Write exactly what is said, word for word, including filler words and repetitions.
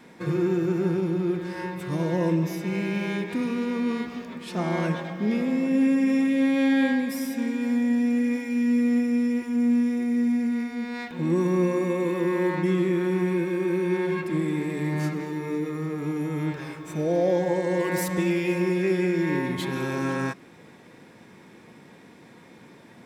From sea to shining sea, oh, beautiful for spacious.